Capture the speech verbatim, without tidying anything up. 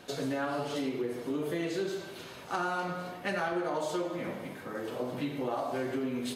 analogy with blue phases. Um, and I would also, you know, encourage all the people out there doing